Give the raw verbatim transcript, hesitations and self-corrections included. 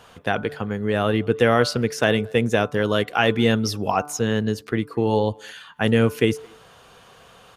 that becoming reality. But there are some exciting things out there, like I B M's Watson is pretty cool. I know Facebook